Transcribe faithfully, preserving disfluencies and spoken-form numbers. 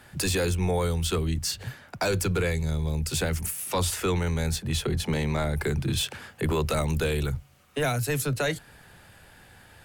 Het is juist mooi om zoiets uit te brengen. Want er zijn vast veel meer mensen die zoiets meemaken. Dus ik wil het daarom delen. Ja, het heeft een tijdje